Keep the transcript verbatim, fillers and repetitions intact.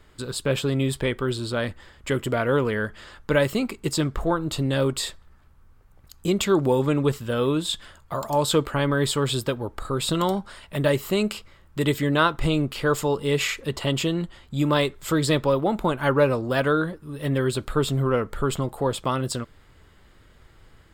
especially newspapers, as I joked about earlier. But I think it's important to note, interwoven with those are also primary sources that were personal. And I think that if you're not paying careful-ish attention, you might, for example, at one point I read a letter and there was a person who wrote a personal correspondence and